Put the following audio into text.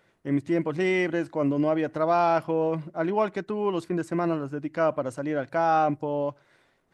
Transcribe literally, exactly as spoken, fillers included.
En mis tiempos libres, cuando no había trabajo, al igual que tú, los fines de semana los dedicaba para salir al campo.